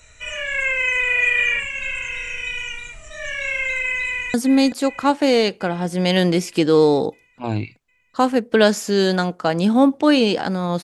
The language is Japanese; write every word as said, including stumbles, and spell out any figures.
はじめ一応カフェから始めるんですけど、はい。カフェプラスなんか日本っぽい、あの、